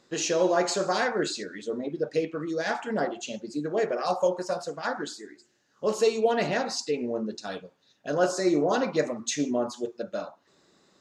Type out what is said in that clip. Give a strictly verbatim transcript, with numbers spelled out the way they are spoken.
the show like Survivor Series or maybe the pay-per-view after Night of Champions, either way, but I'll focus on Survivor Series. Let's say you want to have Sting win the title, and let's say you want to give him two months with the belt.